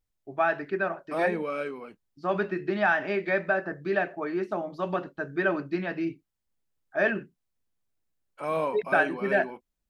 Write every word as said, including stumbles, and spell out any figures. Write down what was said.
وبعد كده رحت جاي ايوه ايوه ايوه. ظابط الدنيا عن ايه، جايب بقى تتبيله كويسه ومظبط التتبيله والدنيا دي. حلو. اه بعد ايوه كده ايوه.